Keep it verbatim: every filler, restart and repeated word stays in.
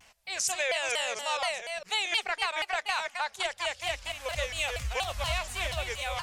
Isso mesmo, vem, vem pra cá, vem pra cá. Aqui, aqui, aqui, aqui, Luquinha. Vamos, é assim, Luquinha.